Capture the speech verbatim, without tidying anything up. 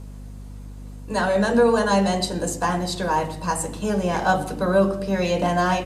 Now remember when I mentioned the Spanish-derived Passacaglia of the Baroque period, and I